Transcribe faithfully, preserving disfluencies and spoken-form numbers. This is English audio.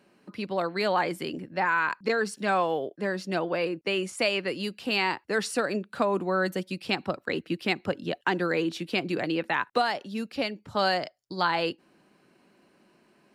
People are realizing that there's no, there's no way. They say that you can't, there's certain code words, like you can't put rape, you can't put underage, you can't do any of that, but you can put like